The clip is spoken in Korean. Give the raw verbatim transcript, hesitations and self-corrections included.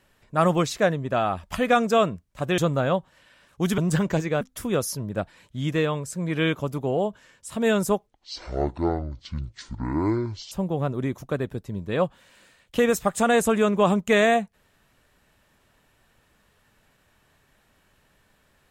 나눠볼 시간입니다. 팔 강전 다들 보셨나요? 우주 연장까지가 이였습니다. 이 대 영 승리를 거두고 삼 회 연속 사 강 진출에 성공한 우리 국가대표팀인데요. 케이비에스 박찬하 해설위원과 함께